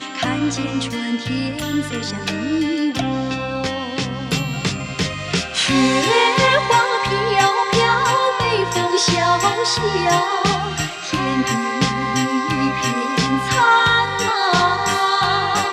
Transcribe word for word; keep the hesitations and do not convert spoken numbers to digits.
看见春天走向你我。雪花飘飘，北风萧萧，天地